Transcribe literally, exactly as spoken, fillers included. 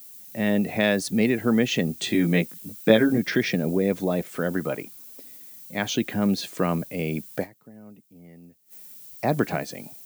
and has made it her mission to make better nutrition a way of life for everybody. Ashley comes from a background in advertising.